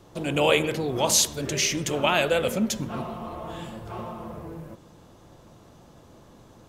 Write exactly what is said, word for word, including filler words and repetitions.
an annoying little wasp than to shoot a wild elephant.